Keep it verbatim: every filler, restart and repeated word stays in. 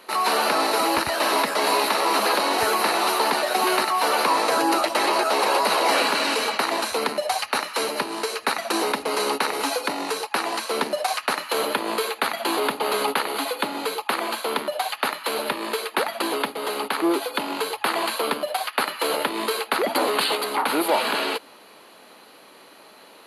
ズボン